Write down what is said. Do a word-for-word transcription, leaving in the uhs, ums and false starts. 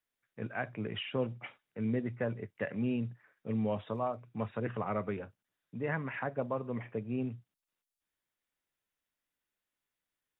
الأكل، الشرب، الميديكال، التأمين، المواصلات، مصاريف العربية. دي أهم حاجة برضو محتاجين